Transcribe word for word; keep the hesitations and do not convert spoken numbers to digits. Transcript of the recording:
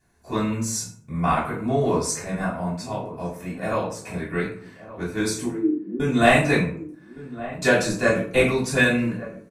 Quinn's Margaret Moores came out on top of the adults category with her story Moon Landing. Judges David Eggleton,